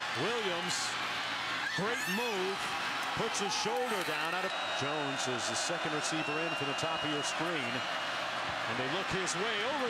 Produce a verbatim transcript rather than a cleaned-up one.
Williams, great move, puts his shoulder down. Out of Jones is the second receiver in for the top of your screen, and they look his way over.